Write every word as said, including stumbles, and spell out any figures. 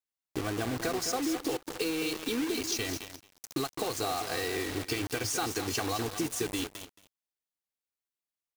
vi mandiamo un caro saluto. E invece la cosa eh, che è interessante, diciamo, la notizia di